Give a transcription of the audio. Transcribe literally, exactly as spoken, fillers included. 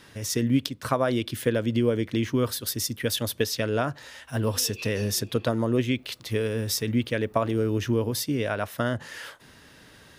C'est lui qui travaille et qui fait la vidéo avec les joueurs sur ces situations spéciales-là. Alors c'était, c'est totalement logique. C'est lui qui allait parler aux joueurs aussi. Et à la fin,